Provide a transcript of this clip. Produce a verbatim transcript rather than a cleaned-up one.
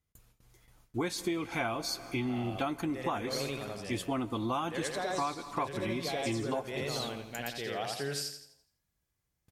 Westfield House in Duncan Place is one of the largest private properties in Loftus. Match day rosters.